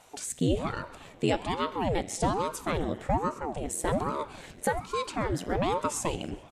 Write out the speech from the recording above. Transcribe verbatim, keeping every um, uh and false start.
ski hill. The updated agreement still needs final approval from the Assembly, but some key terms remain the same.